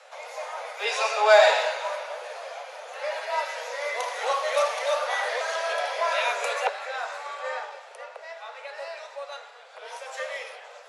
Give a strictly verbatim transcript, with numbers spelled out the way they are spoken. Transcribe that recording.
Please on the way.